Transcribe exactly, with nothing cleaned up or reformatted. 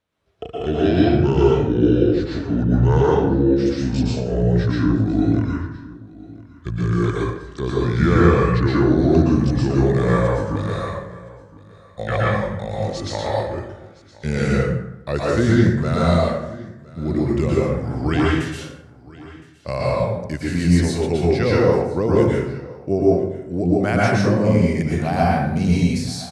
And I think Matt would have done great uh, if he had told Joe Rogan, well, what matrimony in Latin means